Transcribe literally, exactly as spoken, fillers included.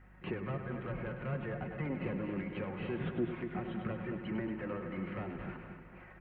Ceva pentru a se atrage atenția domnului Ceaușescu asupra sentimentelor din Franța.